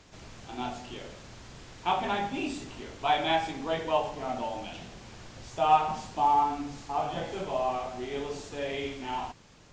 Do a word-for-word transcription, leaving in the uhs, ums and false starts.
I'm not secure. How can I be secure? By amassing great wealth beyond all measure. Stocks, bonds, objects of art, real estate. Now,